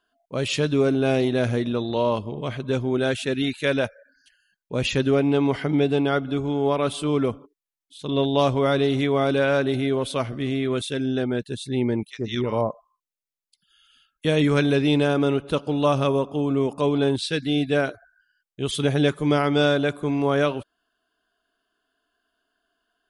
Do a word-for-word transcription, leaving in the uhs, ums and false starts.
وأشهد أن لا إله إلا الله وحده لا شريك له، وأشهد أن محمدًا عبده ورسوله صلى الله عليه وعلى آله وصحبه وسلم تسليمًا كثيرا. يا أيها الذين آمنوا اتقوا الله وقولوا قولا سديدا يصلح لكم أعمالكم ويغفر